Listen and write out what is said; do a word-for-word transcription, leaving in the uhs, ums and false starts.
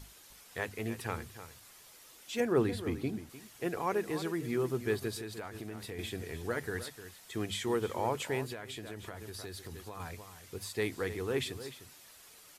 at any time. Generally speaking, an audit is a review of a business's documentation and records to ensure that all transactions and practices comply with state regulations.